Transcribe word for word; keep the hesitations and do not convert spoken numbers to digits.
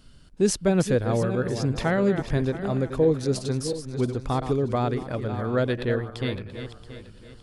This benefit, however, is entirely dependent on the coexistence with the popular body of an hereditary king.